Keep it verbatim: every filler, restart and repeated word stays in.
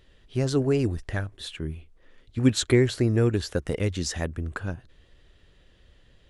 He has a way with tapestry. You would scarcely notice that the edges had been cut.